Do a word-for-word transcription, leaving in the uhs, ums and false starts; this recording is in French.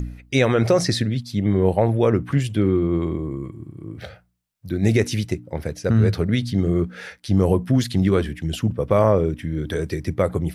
Et en même temps, c'est celui qui me renvoie le plus de, de négativité, en fait. Ça mmh. peut être lui qui me, qui me repousse, qui me dit « Ouais, tu me saoules, papa, tu t'es pas comme il